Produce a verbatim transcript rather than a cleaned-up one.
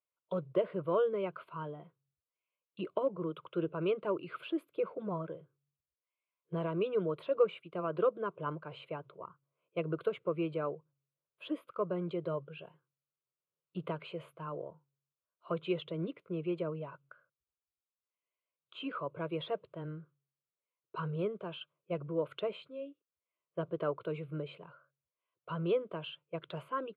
oddechy wolne jak fale i ogród, który pamiętał ich wszystkie humory. Na ramieniu młodszego świtała drobna plamka światła, jakby ktoś powiedział: wszystko będzie dobrze. I tak się stało, choć jeszcze nikt nie wiedział jak. Cicho, prawie szeptem: pamiętasz, jak było wcześniej? Zapytał ktoś w myślach. Pamiętasz, jak czasami